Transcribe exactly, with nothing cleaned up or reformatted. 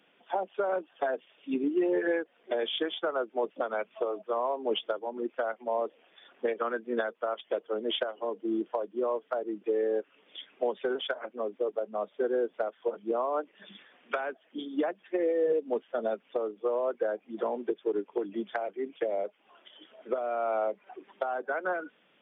پس از دستگیری شش تن از مستندسازان مجتبی میرطهماسب، مهران زینتبخش، کاترین شهابی، فادی آفریده، محسن شهرنازداد و ناصر صفاریان، وضعیت مستندسازا در ایران به طور کلی تغییر کرد و بعداً هم